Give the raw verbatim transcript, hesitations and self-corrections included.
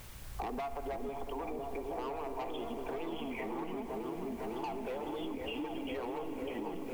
A data de abertura da inscrição é a partir de três de julho até o meio-dia do dia onze de julho.